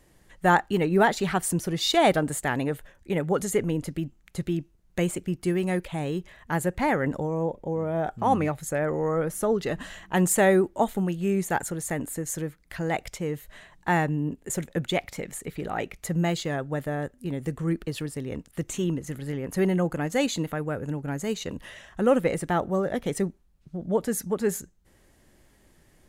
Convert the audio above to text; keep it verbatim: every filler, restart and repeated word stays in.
that, you know, you actually have some sort of shared understanding of, you know, what does it mean to be to be basically doing okay as a parent or or a mm. army officer or a soldier. And so often we use that sort of sense of sort of collective um, sort of objectives, if you like, to measure whether, you know, the group is resilient, the team is resilient. So in an organisation, if I work with an organisation, a lot of it is about, well, okay, so what does what does